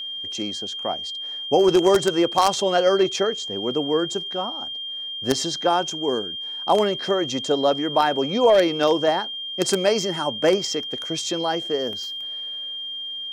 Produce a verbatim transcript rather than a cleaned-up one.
Jesus Christ. What were the words of the apostle in that early church? They were the words of God. This is God's Word. I want to encourage you to love your Bible. You already know that. It's amazing how basic the Christian life is.